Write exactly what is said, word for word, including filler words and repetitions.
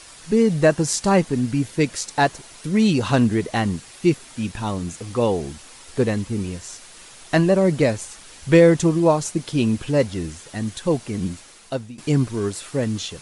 bid that the stipend be fixed at three hundred and fifty pounds of gold, good Anthemius, and let our guests bear to Ruas the king pledges and tokens of the emperor's friendship.